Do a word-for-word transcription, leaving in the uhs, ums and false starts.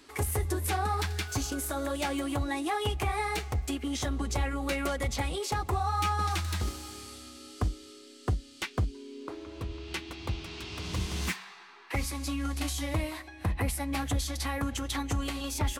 各自独奏，即兴 solo 要有慵懒，要一根低频声部加入微弱的颤音效果。二三进入提示，二三秒准时插入主唱，注意一下说。